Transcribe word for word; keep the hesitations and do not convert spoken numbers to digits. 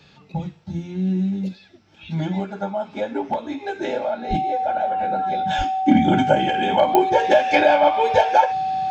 කොච්චි මෙවට තමයි කියන්නේ පොදින්න දේවල් ඒ කඩ වැටෙනවා කියලා. ඉතින් උඩ තයරේ මම පුජා දැක්කේ නෑ මම පුජා